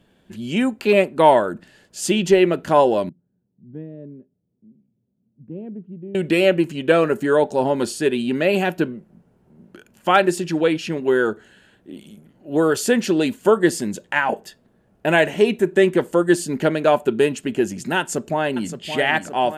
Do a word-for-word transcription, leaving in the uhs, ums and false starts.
If you can't guard C J McCollum, then damned if you do, damned if you don't if you're Oklahoma City. You may have to find a situation where where essentially Ferguson's out. And I'd hate to think of Ferguson coming off the bench because he's not supplying not you supplying jack off